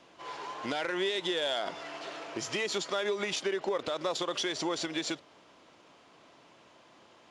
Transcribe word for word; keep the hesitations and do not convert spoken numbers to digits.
Норвегия здесь установил личный рекорд. одна сорок шесть восемьдесят.